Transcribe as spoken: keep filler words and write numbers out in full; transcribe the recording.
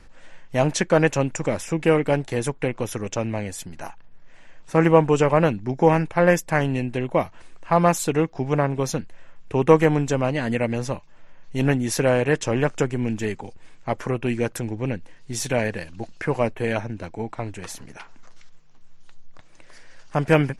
양측 간의 전투가 수개월간 계속될 것으로 전망했습니다. 설리번 보좌관은 무고한 팔레스타인인들과 하마스를 구분한 것은 도덕의 문제만이 아니라면서 이는 이스라엘의 전략적인 문제이고 앞으로도 이 같은 구분은 이스라엘의 목표가 돼야 한다고 강조했습니다. 한편